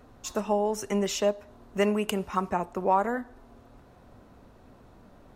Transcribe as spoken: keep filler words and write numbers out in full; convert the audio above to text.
The holes in the ship, then we can pump out the water.